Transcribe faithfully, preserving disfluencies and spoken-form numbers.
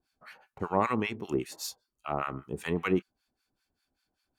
Toronto Maple Leafs. Um, if anybody